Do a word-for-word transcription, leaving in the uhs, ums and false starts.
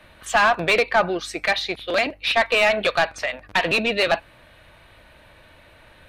bere kabuz ikasi zuen xakean jokatzen, argibide bat